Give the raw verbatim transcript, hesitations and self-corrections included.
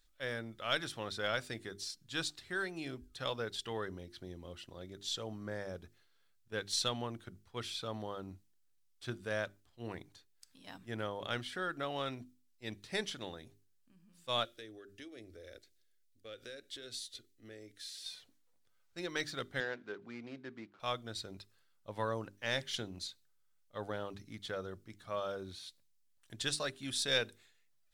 And I just want to say, I think it's just hearing you tell that story makes me emotional. I get so mad that someone could push someone to that point. Yeah. You know, I'm sure no one intentionally mm-hmm. thought they were doing that, but that just makes, I think it makes it apparent that we need to be cognizant of our own actions around each other, because just like you said,